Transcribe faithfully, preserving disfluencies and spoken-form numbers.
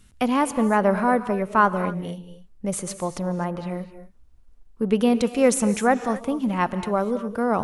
It has been rather hard for your father and me, Missus Fulton reminded her. We began to fear some dreadful thing had happened to our little girl.